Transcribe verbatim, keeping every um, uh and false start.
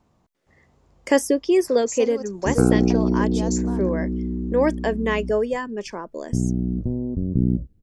Kasuki is located in west-central Aichi Prefecture, north of Nagoya metropolis.